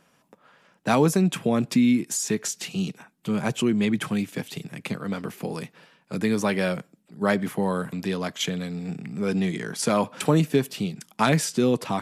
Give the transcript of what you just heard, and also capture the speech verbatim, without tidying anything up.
That was in twenty sixteen. Actually, maybe twenty fifteen. I can't remember fully. I think it was like a right before the election and the new year. So twenty fifteen, I still talk